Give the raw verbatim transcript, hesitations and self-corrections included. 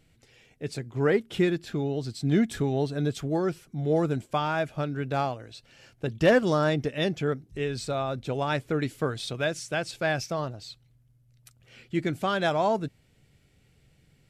It's a great kit of tools. It's new tools, and it's worth more than five hundred dollars. The deadline to enter is uh, July thirty-first, so that's that's fast on us. You can find out all the